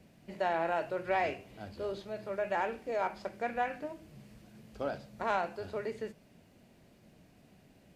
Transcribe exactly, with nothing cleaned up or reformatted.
हरा तो ड्राई, तो उसमें थोड़ा डाल के आप शक्कर डाल दो थोड़ा, हाँ तो थोड़ी सी